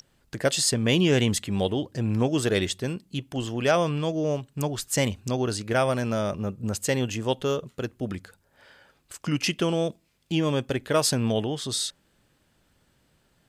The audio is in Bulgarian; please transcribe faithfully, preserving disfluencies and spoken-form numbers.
Така че семейният римски модул е много зрелищен и позволява много, много сцени, много разиграване на, на, на сцени от живота пред публика. Включително имаме прекрасен модул с